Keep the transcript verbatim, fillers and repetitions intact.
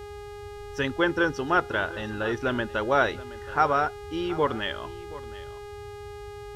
Se encuentra en Sumatra, en la isla Mentawai, Java y Borneo.